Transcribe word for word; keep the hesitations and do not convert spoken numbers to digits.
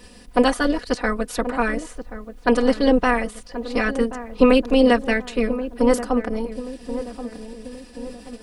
And as I looked at her with surprise, and a little embarrassed, she added, "He made me live there too, in his company."